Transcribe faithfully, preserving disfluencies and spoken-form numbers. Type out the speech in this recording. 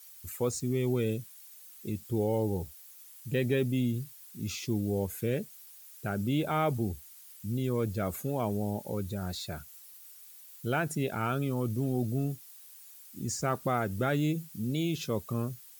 ìfọ́síwẹ́wẹ́ ètò ọrọ̀ gẹ́gẹ́ bí ìṣòwò ọ̀fẹ́ tàbí ààbò ní ọjà fún àwọn ọjà àṣà. Láti àárín ọdún ogún, ìsapá àgbáyé ní ìṣọ̀kan